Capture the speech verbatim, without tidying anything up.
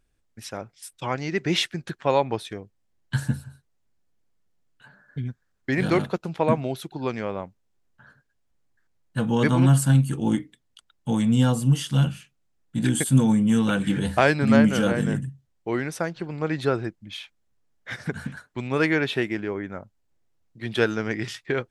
Mesela saniyede beş bin tık falan basıyor. Hı. Benim dört Ya katım falan mouse'u kullanıyor adam. ya bu Ve adamlar bunu sanki oy, oyunu yazmışlar. Bir de üstüne oynuyorlar gibi aynen bir aynen aynen. mücadeleydi. Oyunu sanki bunlar icat etmiş. Bunlara göre şey geliyor oyuna. Güncelleme geliyor.